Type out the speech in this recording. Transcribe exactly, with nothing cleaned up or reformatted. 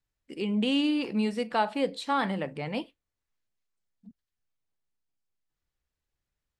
Indie music काफी अच्छा आने लग गया नहीं?